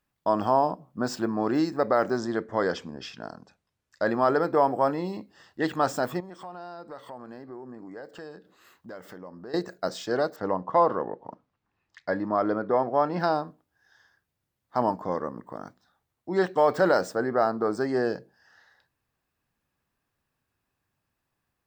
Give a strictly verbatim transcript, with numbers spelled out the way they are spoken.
آنها مثل مرید و برده زیر پایش می نشینند. علی معلم دامغانی یک مثنوی می خواند و خامنه‌ای به او می گوید که در فلان بیت از شعرت فلان کار را بکن. علی معلم دامغانی هم همان کار را می کند. او یک قاتل است، ولی به اندازه